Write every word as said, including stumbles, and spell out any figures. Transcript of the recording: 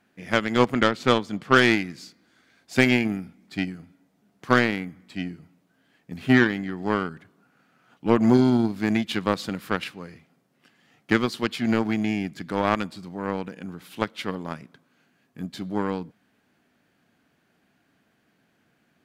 having opened ourselves in praise, singing to you, praying to you, and hearing your word. Lord, move in each of us in a fresh way. Give us what you know we need to go out into the world and reflect your light into the world